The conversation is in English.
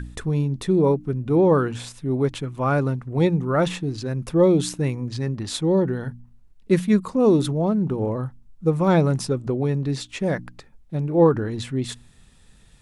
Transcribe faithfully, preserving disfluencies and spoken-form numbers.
between two open doors through which a violent wind rushes and throws things in disorder. If you close one door, the violence of the wind is checked and order is restored.